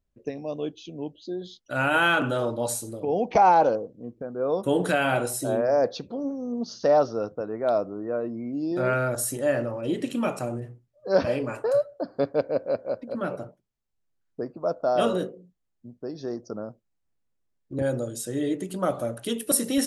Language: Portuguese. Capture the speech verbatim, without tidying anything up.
tem uma noite de núpcias Ah, não, nossa, não. com o cara, entendeu? Com o cara, sim. É tipo um César, tá ligado? E aí. Ah, sim. É, não, aí tem que matar, né? Aí mata. Tem que matar. Tem que matar, Eu, não tem jeito, né? né, não, isso aí, aí tem que matar. Porque, tipo assim, tem,